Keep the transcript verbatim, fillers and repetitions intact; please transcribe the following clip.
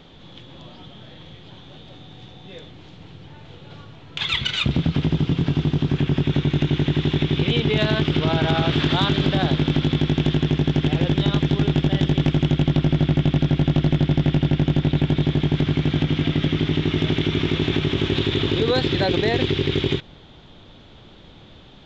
Ini dia suara standar. Helmnya full standing. Yuk bos, kita geber.